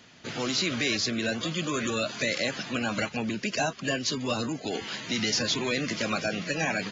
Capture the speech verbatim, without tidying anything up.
Polisi B sembilan tujuh dua dua P F menabrak mobil pick-up dan sebuah ruko di Desa Suruen, Kecamatan Tengaran,